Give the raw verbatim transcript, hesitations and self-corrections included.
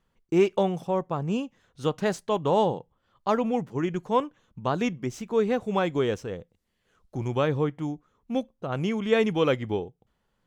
এই অংশৰ পানী যথেষ্ট দ আৰু মোৰ ভৰি দুখন বালিত বেছিকৈহে সোমাই গৈ আছে। কোনোবাই হয়তো মোক টানি উলিয়াই নিব লাগিব।